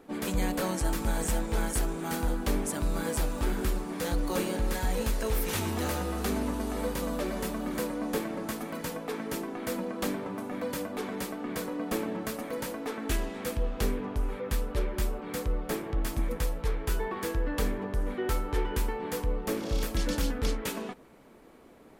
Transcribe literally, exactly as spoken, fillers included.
Kinyago zama zama zama zama zama nakoyo na itofita.